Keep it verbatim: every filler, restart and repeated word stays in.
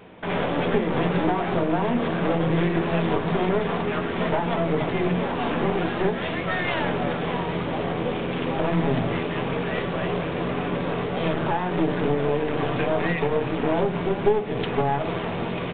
And obviously, the